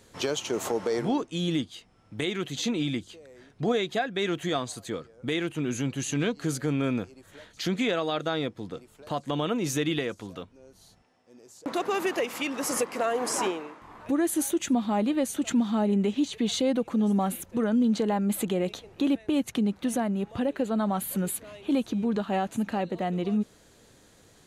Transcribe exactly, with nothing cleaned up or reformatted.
Bu iyilik. Beyrut için iyilik. Bu heykel Beyrut'u yansıtıyor. Beyrut'un üzüntüsünü, kızgınlığını. Çünkü yaralardan yapıldı. Patlamanın izleriyle yapıldı. Burası suç mahalli ve suç mahallinde hiçbir şeye dokunulmaz. Buranın incelenmesi gerek. Gelip bir etkinlik düzenleyip para kazanamazsınız. Hele ki burada hayatını kaybedenlerin...